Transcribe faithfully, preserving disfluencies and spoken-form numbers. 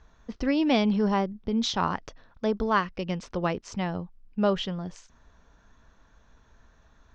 The three men who had been shot lay black against the white snow, motionless.